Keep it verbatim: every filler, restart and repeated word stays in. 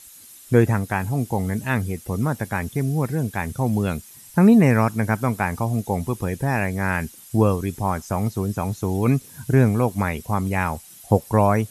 โดยทางการฮ่องกงนั้นอ้างเหตุผลมาตรการเข้มงวดเรื่องการเข้าเมืองทั้งนี้ในรัฐนะครับต้องการเข้าฮ่องกงเพื่อเผยแพร่รายงาน World Report สองพันยี่สิบเรื่องโลกใหม่ความยาวหกร้อย